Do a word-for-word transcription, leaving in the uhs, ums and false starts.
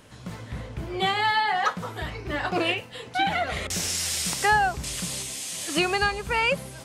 No! No. Wait. Go! Zoom in on your face.